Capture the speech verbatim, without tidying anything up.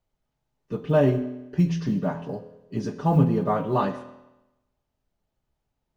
The play Peachtree Battle is a comedy about life.